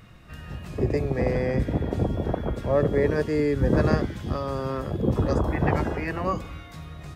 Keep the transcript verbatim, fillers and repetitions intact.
ඉතින් මේ ඔයාලට පේනවා ඇති මෙතන ඩස්ට්බින් එකක් තියෙනවා.